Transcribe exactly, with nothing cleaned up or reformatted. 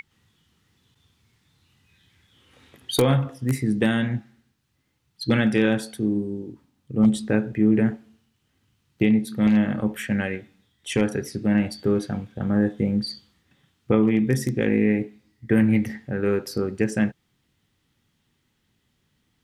So once this is done, it's gonna tell us to launch Stack Builder. Then it's gonna optionally show us that it's gonna install some some other things, but we basically don't need a lot. So just